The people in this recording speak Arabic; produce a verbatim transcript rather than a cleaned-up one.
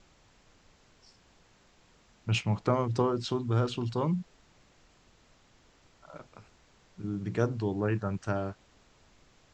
مش مهتم بطبقة صوت بهاء سلطان؟ بجد والله، ده انت